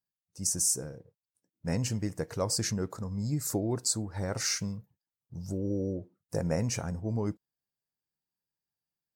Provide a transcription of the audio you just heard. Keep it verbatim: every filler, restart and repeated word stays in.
dieses äh, Menschenbild der klassischen Ökonomie vorzuherrschen, wo der Mensch ein Homo